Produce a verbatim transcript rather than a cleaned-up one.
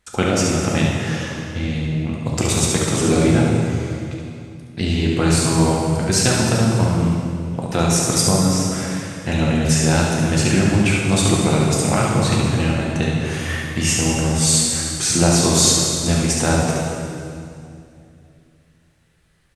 escuela, sino también en otros aspectos de la vida. Y por eso empecé a juntarme con otras personas en la universidad y me sirvió mucho, no solo para los trabajos, sino generalmente hice unos pues, lazos de amistad